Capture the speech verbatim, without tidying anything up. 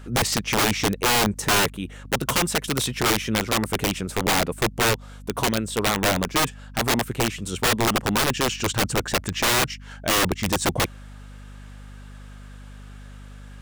this situation in Turkey, but the context of the situation has ramifications for wider football. The comments around Real Madrid have ramifications as well. The Liverpool managers just had to accept a charge, uh, which he did so quite